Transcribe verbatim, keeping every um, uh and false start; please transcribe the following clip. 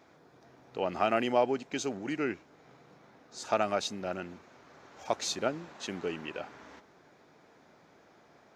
또한 하나님 아버지께서 우리를 사랑하신다는 확실한 증거입니다.